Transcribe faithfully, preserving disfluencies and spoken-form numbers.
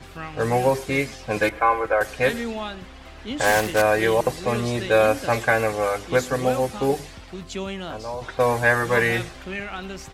removal keys, and they come with our kit. And uh, you also need uh, some kind of a clip removal tool. And also everybody